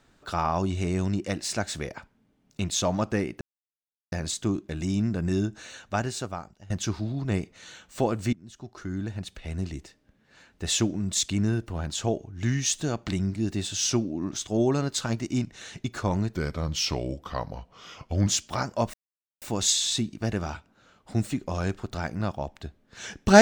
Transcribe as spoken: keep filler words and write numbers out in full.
grave i haven i alt slags vejr. En sommerdag, da han stod alene dernede, var det så varmt, at han tog huen af, for at vinden skulle køle hans pande lidt. Da solen skinnede på hans hår, lyste og blinkede det, så sol, strålerne trængte ind i kongedatterens sovekammer, og hun sprang op for at se, hvad det var. Hun fik øje på drengen og råbte: